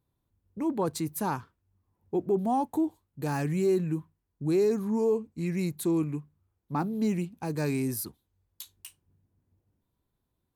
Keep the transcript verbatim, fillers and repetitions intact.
N'ụbọchị taa, okpomọkụ ga-arị elu wee ruo iri itoolu ma mmiri agaghị ezo.